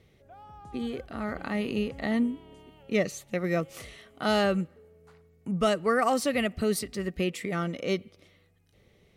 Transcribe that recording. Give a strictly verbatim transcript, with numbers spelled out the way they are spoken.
B R I E N. Yes, there we go. Um, but we're also going to post it to the Patreon. It